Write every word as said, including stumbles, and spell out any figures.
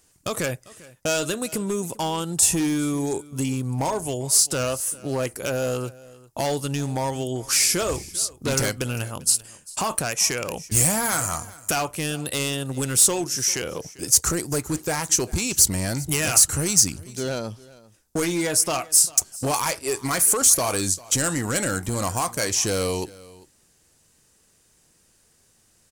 Okay. Okay. Uh, then we can move on to the Marvel stuff, like uh, all the new Marvel shows that okay. have been announced. Hawkeye show. Yeah. Falcon and Winter Soldier show. It's crazy, like with the actual peeps, man. Yeah. It's crazy. Yeah. What are you guys' thoughts? Well, I it, my first thought is Jeremy Renner doing a Hawkeye show.